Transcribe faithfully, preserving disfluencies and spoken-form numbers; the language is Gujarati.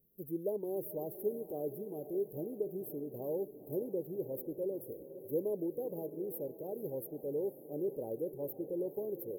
જિલ્લામાં સ્વાસ્થ્યની કાળજી માટે ઘણી બધી સુવિધાઓ, ઘણી બધી હોસ્પિટલો છે, જેમાં મોટાભાગની સરકારી હોસ્પિટલો અને પ્રાઇવેટ હોસ્પિટલો પણ છે.